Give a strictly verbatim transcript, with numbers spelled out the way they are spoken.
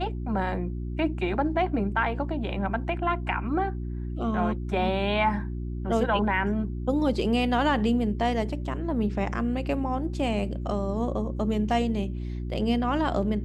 tét mà cái kiểu bánh tét miền Tây có cái dạng là bánh tét lá cẩm á, Ờ, rồi chè, rồi Rồi sữa chị đậu nành. đúng rồi, chị nghe nói là đi miền Tây là chắc chắn là mình phải ăn mấy cái món chè ở ở, ở miền Tây này. Tại nghe nói là ở miền